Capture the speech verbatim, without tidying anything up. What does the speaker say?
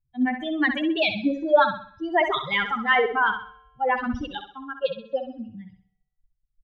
มาจิ้มมาจิ้มเปลี่ยนที่เครื่องที่เคยสอนแล้วจำได้หรือเปล่าเวลาทำผิดเราต้องมาเปลี่ยนที่เครื่องทำยังไง